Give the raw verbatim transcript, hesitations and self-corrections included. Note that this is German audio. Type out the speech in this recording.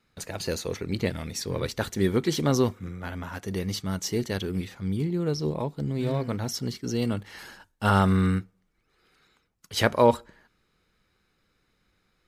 Das gab es ja Social Media noch nicht so, aber ich dachte mir wirklich immer so, warte mal, hatte der nicht mal erzählt, der hatte irgendwie Familie oder so, auch in New York mhm. und hast du nicht gesehen und ähm, ich habe auch